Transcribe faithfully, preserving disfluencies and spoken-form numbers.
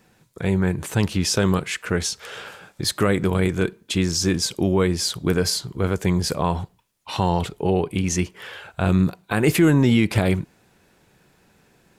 Amen. Thank you so much, Chris. It's great the way that Jesus is always with us, whether things are hard or easy. Um, and if you're in the U K,